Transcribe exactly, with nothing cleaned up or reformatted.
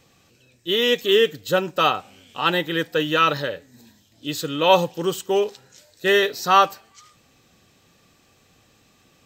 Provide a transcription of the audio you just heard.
एक एक जनता आने के लिए तैयार है। इस लौह पुरुष को के साथ